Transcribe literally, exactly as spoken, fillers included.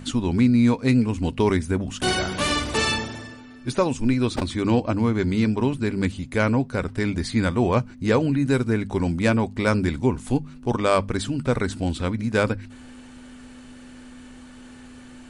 su dominio en los motores de búsqueda. Estados Unidos sancionó a nueve miembros del mexicano Cartel de Sinaloa y a un líder del colombiano Clan del Golfo por la presunta responsabilidad